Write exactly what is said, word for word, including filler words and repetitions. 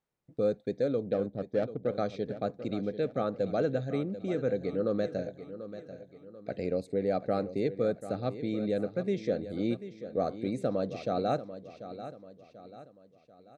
Perth වෙත lockdown තත්ත්වයක් ප්‍රකාශයට පත් කිරීමට ප්‍රාන්ත බලධාරීන් පියවරගෙන නොමැත. බටහිර ඕස්ට්‍රේලියා ප්‍රාන්තයේ පර්ත් සහ පීල් යන ප්‍රදේශයන්හි රාත්‍රී සමාජ ශාලාත්